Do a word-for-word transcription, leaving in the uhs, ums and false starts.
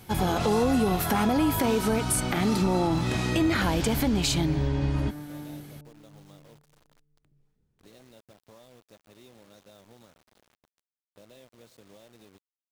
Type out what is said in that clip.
Cover all your family favorites and more in high definition. لأن تقواه تحريم أذاهما فلا يحبس الوالد